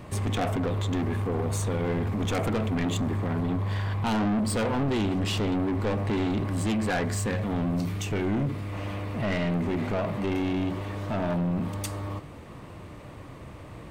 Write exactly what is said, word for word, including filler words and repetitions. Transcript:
which I forgot to do before, so which I forgot to mention before, I mean. Um, so on the machine we've got the zigzag set on two, and we've got the um,